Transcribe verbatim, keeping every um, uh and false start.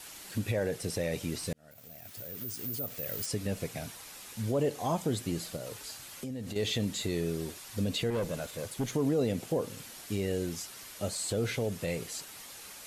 compared it to, say, a Houston or an Atlanta. It was, it was up there. It was significant. What it offers these folks, in addition to the material benefits, which were really important, is a social base.